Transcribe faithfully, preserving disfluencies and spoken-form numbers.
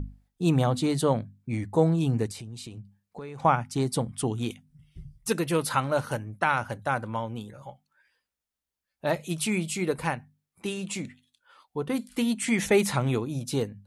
疫苗接种与供应的情形，规划接种作业。这个就藏了很大很大的猫腻了哦。来一句一句的看。第一句，我对第一句非常有意见，